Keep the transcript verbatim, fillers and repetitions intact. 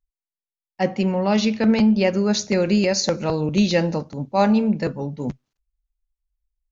Etimològicament hi ha dues teories sobre l'origen del topònim de Boldú.